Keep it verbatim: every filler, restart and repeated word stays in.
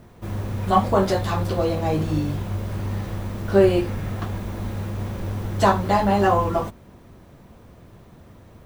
น้องควรจะทำตัวยังไงดีเคยจำได้ไหมเราเรา